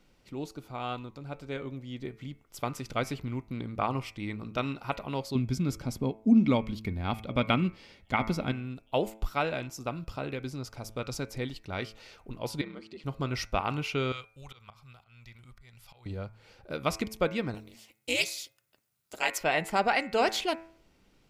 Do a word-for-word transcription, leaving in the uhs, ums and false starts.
losgefahren und dann hatte der irgendwie, der blieb zwanzig, dreißig Minuten im Bahnhof stehen und dann hat auch noch so ein Business-Casper unglaublich genervt, aber dann gab es einen Aufprall, einen Zusammenprall der Business-Casper, das erzähle ich gleich und außerdem möchte ich nochmal eine spanische Ode machen an den Ö P N V hier. Äh, was gibt's bei dir, Melanie? Ich, drei zwei eins, habe ein Deutschland